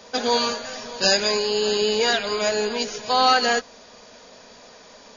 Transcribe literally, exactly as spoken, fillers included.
فمن يعمل مثقال